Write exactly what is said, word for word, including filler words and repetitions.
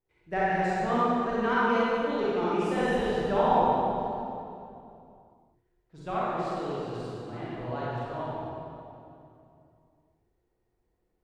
that has come but not yet fully come. He says it has dawned. Because darkness still exists in the land, the light is gone.